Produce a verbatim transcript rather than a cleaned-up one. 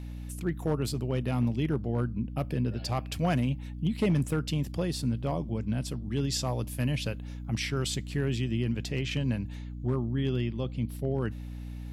three quarters of the way down the leaderboard and up into right. the top twenty. You came in thirteenth place in the Dogwood, and that's a really solid finish that I'm sure secures you the invitation, and we're really looking forward